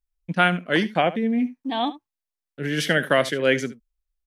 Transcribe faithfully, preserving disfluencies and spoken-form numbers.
time. Are you copying me? No. Or are you just going to cross your legs and